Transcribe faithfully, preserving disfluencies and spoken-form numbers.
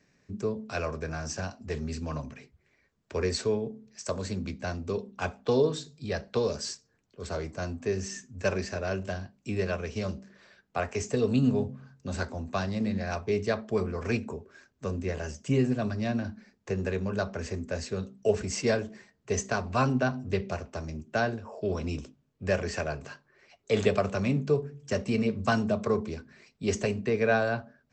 a la ordenanza del mismo nombre. Por eso estamos invitando a todos y a todas los habitantes de Risaralda y de la región para que este domingo nos acompañen en la bella Pueblo Rico, donde a las diez de la mañana tendremos la presentación oficial de esta banda departamental juvenil de Risaralda. El departamento ya tiene banda propia y está integrada